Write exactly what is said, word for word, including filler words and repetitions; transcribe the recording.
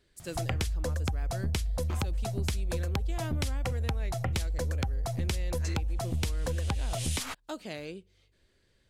doesn't ever come off as rapper. So people see me and I'm like, yeah, I'm a rapper. And they're like, yeah, okay, whatever. And then I maybe perform and they're like, oh, okay.